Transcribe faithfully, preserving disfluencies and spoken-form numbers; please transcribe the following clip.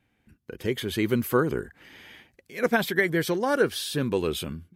That takes us even further. You know, Pastor Greg, there's a lot of symbolism